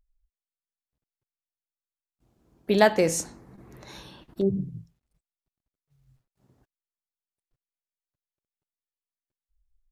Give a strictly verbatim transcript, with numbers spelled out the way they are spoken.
Pilates. Y